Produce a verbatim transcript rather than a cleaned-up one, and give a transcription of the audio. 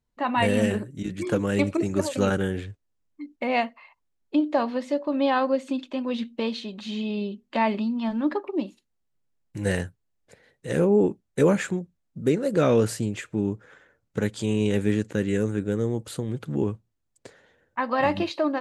É, Tamarindo. e o de tamarindo que Tipo tem isso gosto de aí. laranja. É. Então, você comer algo assim que tem gosto de peixe, de galinha, nunca comi. Né? Eu, eu acho bem legal, assim, tipo, pra quem é vegetariano, vegano, é uma opção muito boa. Agora a E, questão da